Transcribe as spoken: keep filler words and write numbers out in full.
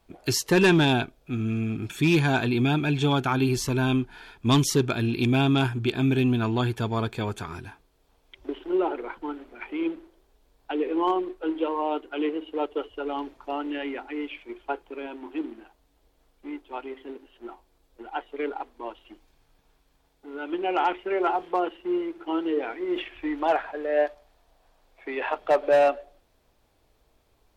استلم فيها الإمام الجواد عليه السلام منصب الإمامة بأمر من الله تبارك وتعالى. بسم الله الرحمن الرحيم. الإمام الجواد عليه الصلاة والسلام كان يعيش في فترة مهمة في تاريخ الإسلام، العصر العباسي. من العصر العباسي كان يعيش في مرحلة في حقبة